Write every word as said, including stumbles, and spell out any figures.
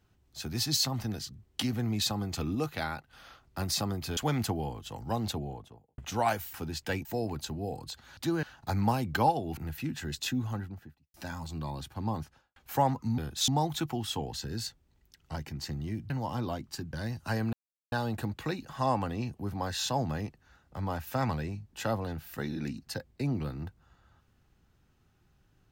So this is something that's given me something to look at and something to swim towards or run towards or drive for this date forward towards. Do it. And my goal in the future is two hundred fifty thousand dollars per month from multiple sources. I continue in what I like today. I am now in complete harmony with my soulmate and my family, traveling freely to England